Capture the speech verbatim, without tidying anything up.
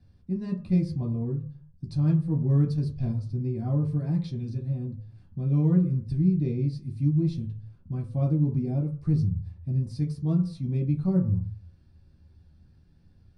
In that case, my lord, the time for words has passed, and the hour for action is at hand. My lord, in three days, if you wish it, my father will be out of prison, and in six months you may be cardinal.